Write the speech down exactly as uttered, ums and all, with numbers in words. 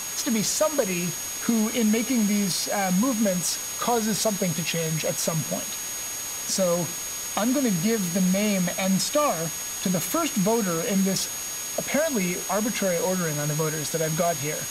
to be somebody who, in making these uh, movements, causes something to change at some point. So I'm going to give the name N star to the first voter in this apparently arbitrary ordering on the voters that I've got here.